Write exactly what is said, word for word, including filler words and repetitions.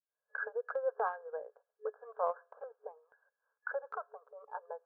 critically evaluate, which involves two things: critical thinking and